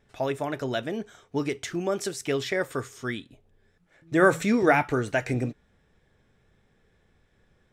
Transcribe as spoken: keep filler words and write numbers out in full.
Polyphonic eleven will get two months of Skillshare for free. There are few rappers that can compete